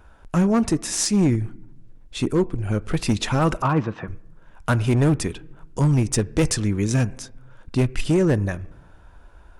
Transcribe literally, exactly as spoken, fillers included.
I wanted to see you. She opened her pretty child eyes at him, and he noted, only to bitterly resent, the appeal in them.